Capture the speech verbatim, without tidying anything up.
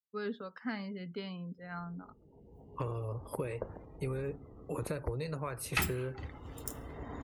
不会说看一些电影这样的？呃，会，因为我在国内的话，其实